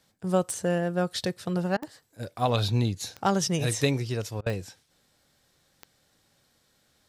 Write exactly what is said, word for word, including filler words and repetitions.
Wat, uh, welk stuk van de vraag? Uh, alles niet. Alles niet. En ik denk dat je dat wel weet.